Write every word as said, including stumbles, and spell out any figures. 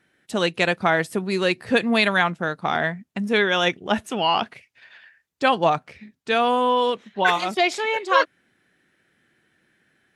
to like get a car. So we like couldn't wait around for a car. And so we were like, let's walk. Don't walk. Don't walk. Especially in talk.